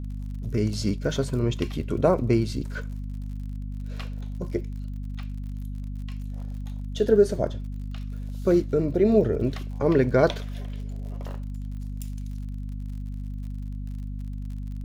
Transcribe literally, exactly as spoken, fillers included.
Basic, așa se numește kitul, da? Basic. Ok. Ce trebuie să facem? Păi, în primul rând, am legat